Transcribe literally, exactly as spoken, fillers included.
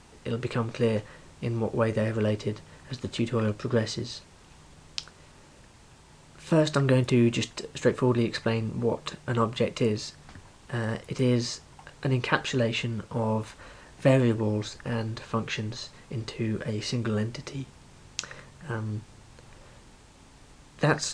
it'll become clear in what way they are related as the tutorial progresses. First, I'm going to just straightforwardly explain what an object is. Uh, it is an encapsulation of variables and functions into a single entity. Um, that's